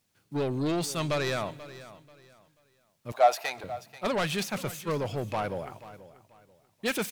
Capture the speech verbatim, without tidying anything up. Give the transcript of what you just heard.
will rule somebody out of God's kingdom. Otherwise, you just have to throw the whole Bible out. You have to